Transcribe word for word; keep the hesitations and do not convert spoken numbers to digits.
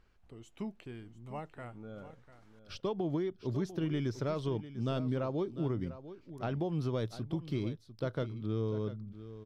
То есть два кей, два ка. Да. Чтобы вы Чтобы выстрелили вы сразу выстрелили на сразу мировой на уровень. Мировой уровень. Альбом называется два кей, так как... Э,